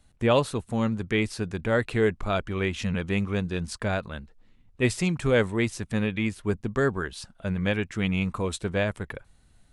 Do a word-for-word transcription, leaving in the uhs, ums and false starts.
They also formed the base of the dark-haired population of England and Scotland. They seem to have race affinities with the Berbers on the Mediterranean coast of Africa.